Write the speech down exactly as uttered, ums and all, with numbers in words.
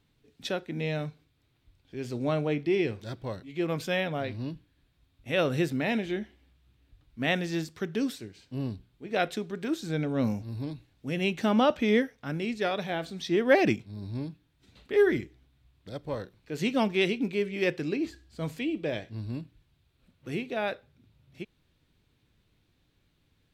Chuck and them, it's a one-way deal. That part. You get what I'm saying? Like, mm-hmm. hell, his manager manages producers. Mm. We got two producers in the room. Mm-hmm. When he come up here, I need y'all to have some shit ready. Mm-hmm. Period. That part. Because he gonna get, he can give you at the least some feedback. Mm-hmm. But he got